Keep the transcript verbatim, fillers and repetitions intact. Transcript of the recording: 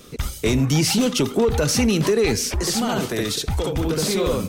En dieciocho cuotas sin interés. Smartech Computación.